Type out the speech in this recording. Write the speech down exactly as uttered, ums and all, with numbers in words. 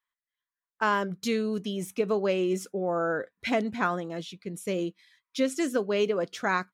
um, do these giveaways or pen paling, as you can say, just as a way to attract